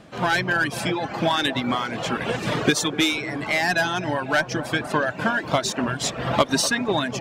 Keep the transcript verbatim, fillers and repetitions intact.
Primary fuel quantity monitoring. This will be an add-on or a retrofit for our current customers of the single engine